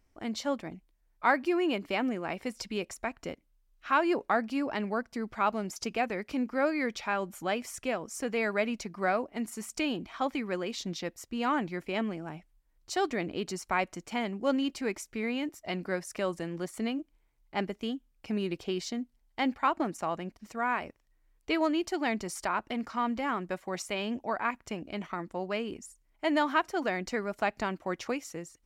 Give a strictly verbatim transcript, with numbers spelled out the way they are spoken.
and children. Arguing in family life is to be expected. How you argue and work through problems together can grow your child's life skills so they are ready to grow and sustain healthy relationships beyond your family life. Children ages five to ten will need to experience and grow skills in listening, empathy, communication, and problem solving to thrive. They will need to learn to stop and calm down before saying or acting in harmful ways. And they'll have to learn to reflect on poor choices